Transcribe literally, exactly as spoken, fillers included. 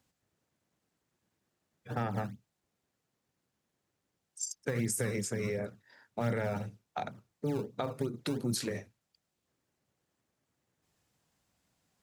हाँ हाँ। सही सही सही यार। और अ, अ, तू अब तू पूछ ले।